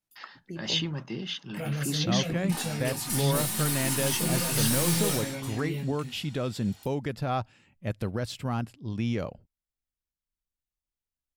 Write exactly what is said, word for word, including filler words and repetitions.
Okay, that's Laura Fernandez Espinoza. What great work she does in Bogota at the restaurant Leo.